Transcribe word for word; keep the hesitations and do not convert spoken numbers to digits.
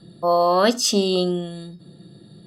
Óชิง